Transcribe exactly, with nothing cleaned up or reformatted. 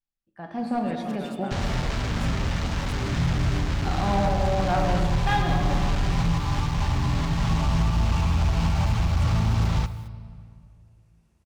그러니까 탄수화물을 맞아, 맞아. 챙겨주고, 어, 나는 식단은,